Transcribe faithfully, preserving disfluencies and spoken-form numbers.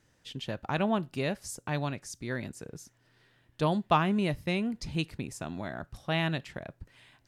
relationship. I don't want gifts. I want experiences. Don't buy me a thing. Take me somewhere. Plan a trip.